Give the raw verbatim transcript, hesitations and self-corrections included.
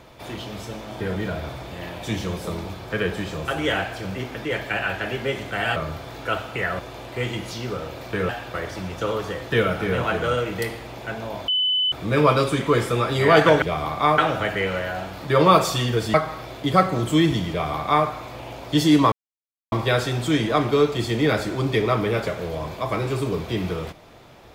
最上生啊。对，你来啊。最上生，迄个最上生。啊，你啊，像你，你啊，家啊，家你买一台啊，甲条，迄是纸无？对啦。为是咪做好势？对啦，对啦。免烦恼伊咧安怎？唔免烦恼水过酸啊，因为我讲啦，啊，当有快地话啊。龙仔饲就是伊较固水鱼啦，啊，其实嘛唔惊深水，啊，毋过其实你若是稳定，咱袂遐食活啊，反正就是稳定的。